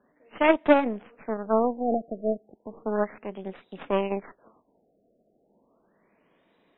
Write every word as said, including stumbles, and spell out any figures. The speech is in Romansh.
Sch'ei temps surveglia la cabuetta profusta dils cissels.